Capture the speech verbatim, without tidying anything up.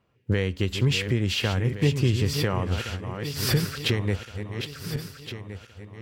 ve geçmiş bir işaret neticesi alır. Sırf cennet